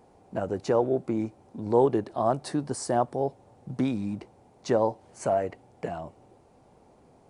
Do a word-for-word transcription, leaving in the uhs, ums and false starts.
Now the gel will be loaded onto the sample bead, gel side down.